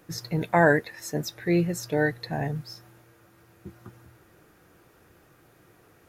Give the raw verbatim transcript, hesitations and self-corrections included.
Used in art since prehistoric times.